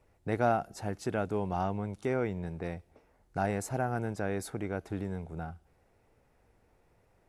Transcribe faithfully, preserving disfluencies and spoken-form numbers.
내가 잘지라도 마음은 깨어 있는데 나의 사랑하는 자의 소리가 들리는구나.